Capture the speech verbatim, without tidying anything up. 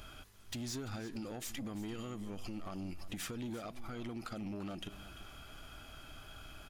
Diese halten oft über mehrere Wochen an, die völlige Abheilung kann Monate